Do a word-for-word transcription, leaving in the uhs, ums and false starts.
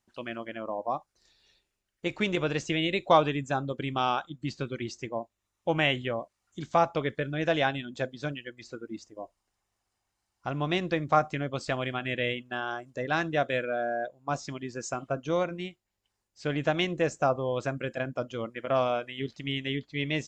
molto meno che in Europa. E quindi potresti venire qua utilizzando prima il visto turistico. O meglio, il fatto che per noi italiani non c'è bisogno di un visto turistico. Al momento, infatti, noi possiamo rimanere in, in Thailandia per eh, un massimo di sessanta giorni. Solitamente è stato sempre trenta giorni, però negli ultimi, negli ultimi mesi